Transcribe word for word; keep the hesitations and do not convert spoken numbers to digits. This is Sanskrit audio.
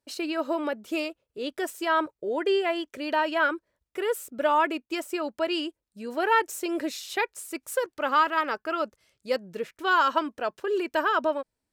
देशयोः मध्ये एकस्याम् ओ.डी.ऐ. क्रीडायां क्रिस् ब्राड् इत्यस्य उपरि युवराज् सिङ्घ् षट् सिक्सर् प्रहारान् अकरोत् यत् दृष्ट्वा अहं प्रफुल्लितः अभवम्।